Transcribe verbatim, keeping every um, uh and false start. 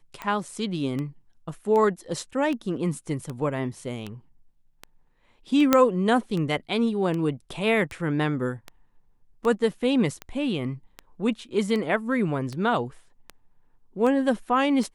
Chalcidian affords a striking instance of what I'm saying. He wrote nothing that anyone would care to remember, but the famous paean, which is in everyone's mouth, one of the finest